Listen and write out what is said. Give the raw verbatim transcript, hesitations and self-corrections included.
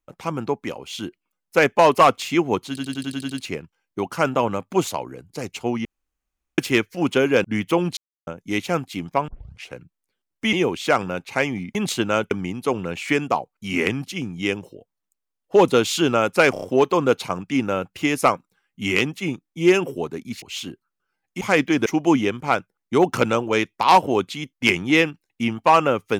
他们都表示，在爆炸起火之之之之之前，有看到呢不少人在抽烟，而且负责人吕宗吉呢也向警方称，并没有向呢参与，因此呢民众呢宣导严禁烟火，或者是呢在活动的场地呢贴上严禁烟火的一些示。派对的初步研判，有可能为打火机点烟引发呢粉